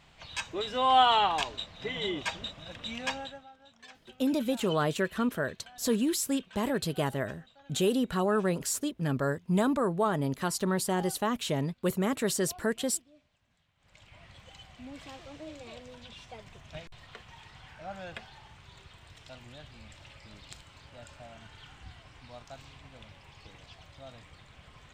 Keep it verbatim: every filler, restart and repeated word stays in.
Individualize your comfort so you sleep better together. J D Power ranks Sleep Number number one in customer satisfaction with mattresses purchased.